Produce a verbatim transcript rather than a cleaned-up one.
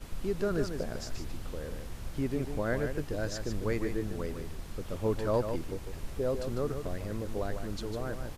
He had done his best, he declared. He had inquired at the desk and waited and waited, but the hotel people had failed to notify him of Lackman's arrival.